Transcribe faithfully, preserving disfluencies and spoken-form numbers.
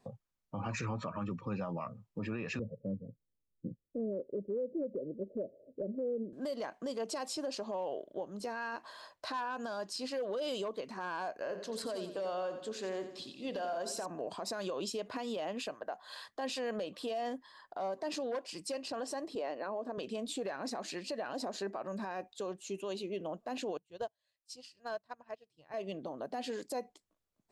然后他至少早上就不会再玩了，我觉得也是个好方法。嗯，我觉得这个点子不错。然后那两那个假期的时候，我们家他呢，其实我也有给他呃注册一个就是体育的项目，好像有一些攀岩什么的。但是每天呃，但是我只坚持了三天，然后他每天去两个小时，这两个小时保证他就去做一些运动。但是我觉得其实呢，他们还是挺爱运动的，但是在